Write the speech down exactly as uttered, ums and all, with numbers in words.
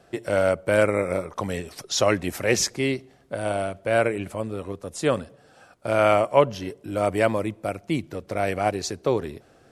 eh, per, come soldi freschi eh, per il fondo di rotazione. Eh, oggi lo abbiamo ripartito tra i vari settori.